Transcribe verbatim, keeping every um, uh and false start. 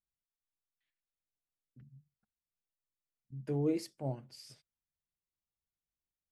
Dois pontos.